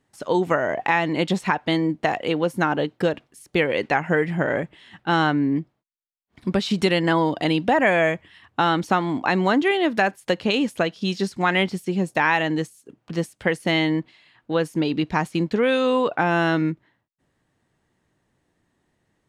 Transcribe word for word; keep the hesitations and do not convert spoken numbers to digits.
over, and it just happened that it was not a good spirit that hurt her. Um, but she didn't know any better. Um, so I'm, I'm wondering if that's the case. Like, he just wanted to see his dad, and this this person was maybe passing through. Um,